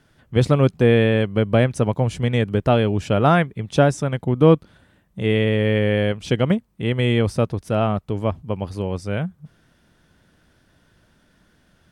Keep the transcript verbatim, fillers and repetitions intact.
ויש לנו את, באמצע מקום שמיני את ביתר ירושלים, עם תשע עשרה נקודות, שגם היא, אם היא עושה תוצאה טובה במחזור הזה.